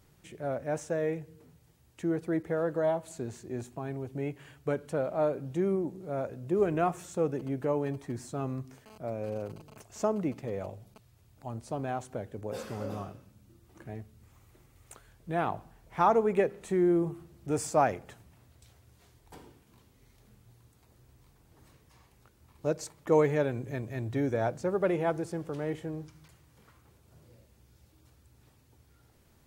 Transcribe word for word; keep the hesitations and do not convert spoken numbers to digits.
Uh, essay, two or three paragraphs is, is fine with me, but uh, uh, do, uh, do enough so that you go into some, uh, some detail on some aspect of what's going on. Okay? Now, how do we get to the site? Let's go ahead and, and, and do that. Does everybody have this information?